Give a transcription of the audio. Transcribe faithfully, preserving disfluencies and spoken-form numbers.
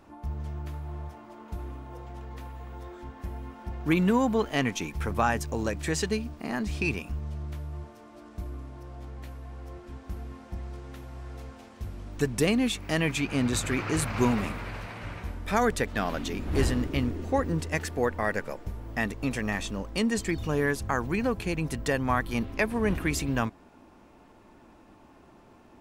Renewable energy provides electricity and heating. The Danish energy industry is booming. Power technology is an important export article, and international industry players are relocating to Denmark in ever-increasing numbers.